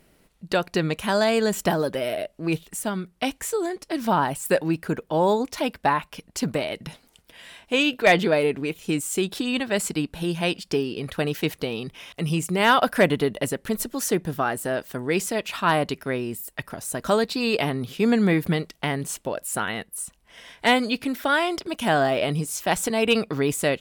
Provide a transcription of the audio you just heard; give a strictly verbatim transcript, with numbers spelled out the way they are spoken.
Doctor Michele Lastella there with some excellent advice that we could all take back to bed. He graduated with his C Q University P H D in twenty fifteen, and he's now accredited as a principal supervisor for research higher degrees across psychology and human movement and sports science. And you can find Michele and his fascinating research